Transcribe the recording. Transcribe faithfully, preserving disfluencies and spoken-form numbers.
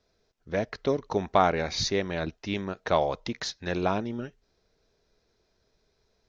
Vector compare assieme al Team Chaotix nell'anime